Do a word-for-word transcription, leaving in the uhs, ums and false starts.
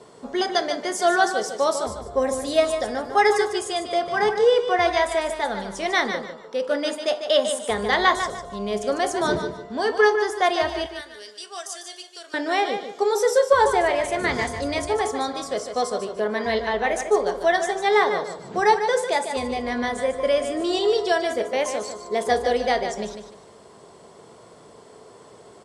completamente solo a su esposo. Por si esto no fuera suficiente, por aquí y por allá se ha estado mencionando que con este escandalazo, Inés Gómez Mont muy pronto estaría firmando el divorcio de Víctor Manuel. Como se supo hace varias semanas, Inés Gómez Mont y su esposo Víctor Manuel Álvarez Puga fueron señalados por actos que ascienden a más de tres mil millones de pesos. Las autoridades mexicanas